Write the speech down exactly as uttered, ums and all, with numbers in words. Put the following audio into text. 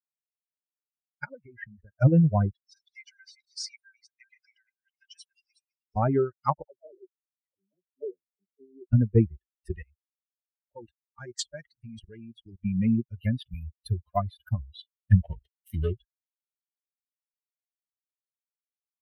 Allegations that Ellen White was a dangerous deceiver, manipulator, and religious beliefs, buyer, alcoholic, continue unabated today. Quote, I expect these raids will be made against me till Christ comes, end quote, he wrote.